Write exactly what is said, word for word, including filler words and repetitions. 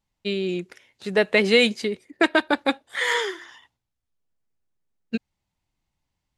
de, de detergente.